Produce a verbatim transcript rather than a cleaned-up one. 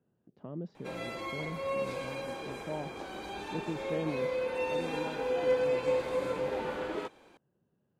Thomas here on the corner. Paul with his family.